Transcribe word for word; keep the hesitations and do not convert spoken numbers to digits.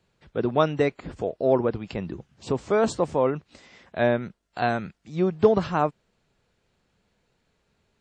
but one deck for all what we can do. So first of all, um, um, you don't have